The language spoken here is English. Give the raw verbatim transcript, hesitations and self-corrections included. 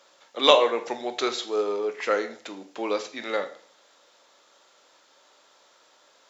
A lot of the promoters were trying to pull us in lah.